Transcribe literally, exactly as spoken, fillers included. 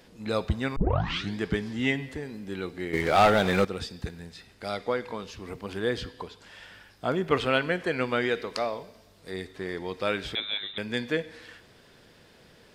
La opinión independiente de lo que hagan en otras intendencias, cada cual con su responsabilidad y sus cosas. A mí personalmente no me había tocado este, votar el intendente.